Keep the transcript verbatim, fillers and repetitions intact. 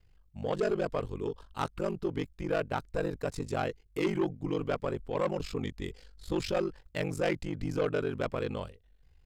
মজার ব্যাপার হল, আক্রান্ত ব্যক্তিরা ডাক্তারের কাছে যায় এই রোগগুলোর ব্যাপারে পরামর্শ নিতে, সোশ্যাল অ্যাংজাইটি ডিসঅর্ডারের ব্যাপারে নয়